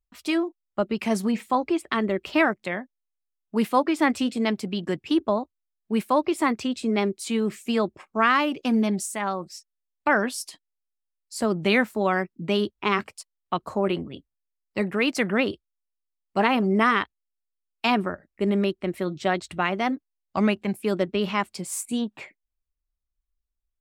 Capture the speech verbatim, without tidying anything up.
to, but because we focus on their character, we focus on teaching them to be good people, we focus on teaching them to feel pride in themselves first, so therefore they act accordingly. Their grades are great, but I am not ever going to make them feel judged by them or make them feel that they have to seek